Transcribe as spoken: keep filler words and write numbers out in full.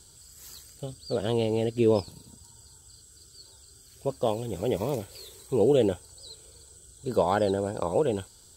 Đó, các bạn nghe nghe nó kêu không? Mất con nó nhỏ nhỏ mà, nó ngủ đây nè, cái gọ đây nè bạn, ổ đây nè.